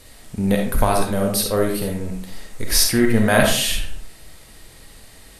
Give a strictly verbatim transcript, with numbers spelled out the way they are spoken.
composite nodes, or you can extrude your mesh